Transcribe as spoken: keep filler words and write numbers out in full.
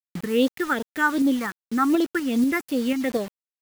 Break വർക്കാവുന്നില്ല. നമ്മളിപ്പോ എന്താ ചെയ്യേണ്ടത്?